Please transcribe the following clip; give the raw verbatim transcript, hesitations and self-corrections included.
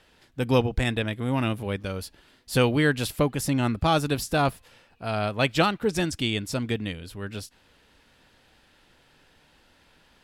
the global pandemic, and we want to avoid those. So we're just focusing on the positive stuff, uh, like John Krasinski in Some Good News. We're just